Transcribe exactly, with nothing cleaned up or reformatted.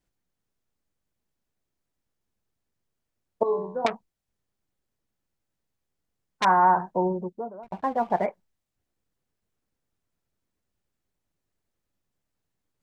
Ừ đúng rồi. À, ừ đúng rồi, đúng rồi, khác nhau thật đấy.